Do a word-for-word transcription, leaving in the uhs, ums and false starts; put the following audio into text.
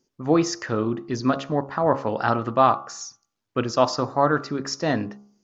Voice code is much more powerful out of the box, but is also harder to extend.